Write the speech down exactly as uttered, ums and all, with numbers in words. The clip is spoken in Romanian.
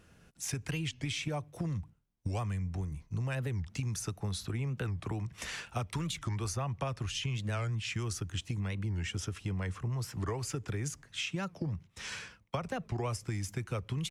se trăiește și acum, oameni buni. Nu mai avem timp să construim pentru atunci când o să am patruzeci și cinci de ani și eu o să câștig mai bine și o să fie mai frumos. Vreau să trăiesc și acum. Partea proastă este că atunci